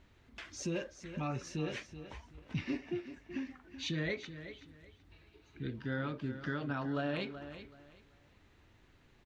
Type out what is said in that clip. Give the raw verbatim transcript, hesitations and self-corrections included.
Sit. Molly, sit. Shake. Good girl, good girl. Now lay.